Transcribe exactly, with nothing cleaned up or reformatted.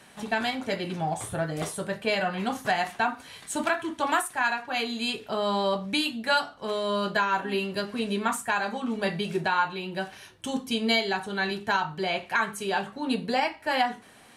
praticamente ve li mostro adesso perché erano in offerta, soprattutto mascara quelli uh, Big uh, Darling, quindi mascara volume Big Darling, tutti nella tonalità black, anzi alcuni black e alcuni